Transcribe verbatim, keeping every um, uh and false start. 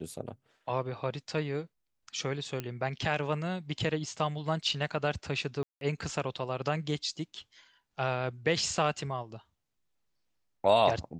sana? Abi haritayı şöyle söyleyeyim. Ben kervanı bir kere İstanbul'dan Çin'e kadar taşıdım. En kısa rotalardan geçtik. Ee, beş saatimi aldı. Aa, Ger